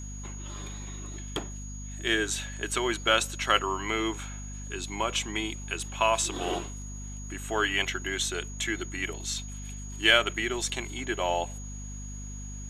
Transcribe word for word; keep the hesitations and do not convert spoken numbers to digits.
is it's always best to try to remove as much meat as possible before you introduce it to the beetles. Yeah, the beetles can eat it all,